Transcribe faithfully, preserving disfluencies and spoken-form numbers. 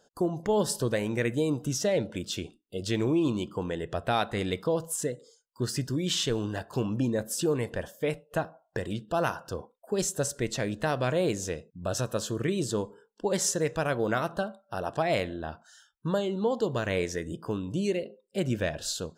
composto da ingredienti semplici e genuini come le patate e le cozze, costituisce una combinazione perfetta per il palato. Questa specialità barese, basata sul riso, può essere paragonata alla paella, ma il modo barese di condire è diverso